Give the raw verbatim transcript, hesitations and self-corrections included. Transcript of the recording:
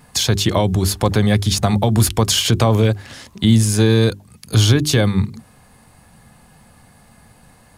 trzeci obóz, potem jakiś tam obóz podszczytowy i z życiem